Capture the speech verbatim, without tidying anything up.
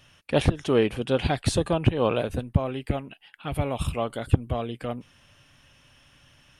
Gellir dweud fod yr hecsagon rheolaidd yn bolygon hafalochrog ac yn bolygon